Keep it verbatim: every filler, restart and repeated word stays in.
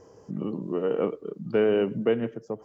the benefits of